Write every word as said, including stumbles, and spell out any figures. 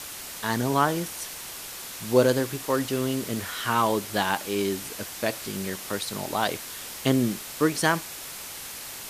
analyze what other people are doing and how that is affecting your personal life. And for example,